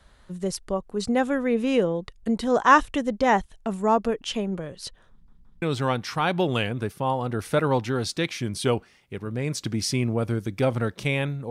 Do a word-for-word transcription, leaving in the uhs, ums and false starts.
of this book was never revealed until after the death of Robert Chambers. Those are on tribal land. They fall under federal jurisdiction, so it remains to be seen whether the governor can